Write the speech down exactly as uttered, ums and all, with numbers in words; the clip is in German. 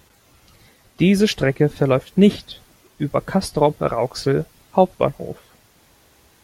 Diese Strecke verläuft nicht über Castrop-Rauxel Hbf.